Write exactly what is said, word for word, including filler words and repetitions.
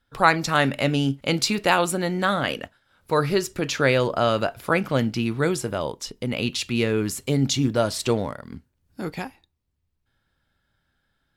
Primetime Emmy in two thousand nine for his portrayal of Franklin D. Roosevelt in H B O's Into the Storm. Okay.